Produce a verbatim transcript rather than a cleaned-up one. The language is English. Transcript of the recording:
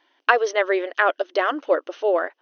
I was never even out of Downport before.